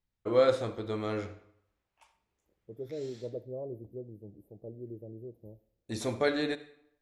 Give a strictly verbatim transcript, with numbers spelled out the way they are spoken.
Ouais, c'est un peu dommage. De toute façon, les- dans Black Mirror, les épisodes, ils, ont- ils sont pas liés les uns les autres, non? Ils sont pas liés.